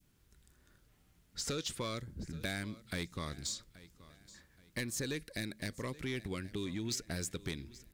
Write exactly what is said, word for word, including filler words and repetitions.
Search for dam icons and select an appropriate one to use as the pin.